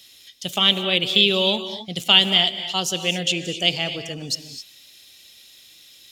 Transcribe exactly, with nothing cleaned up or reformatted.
to find a way to heal and to find that positive energy that they have within themselves.